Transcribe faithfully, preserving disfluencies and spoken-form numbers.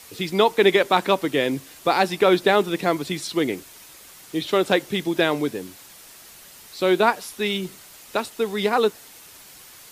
He's not going to get back up again, but as he goes down to the canvas, he's swinging. He's trying to take people down with him. So that's the, that's the reality.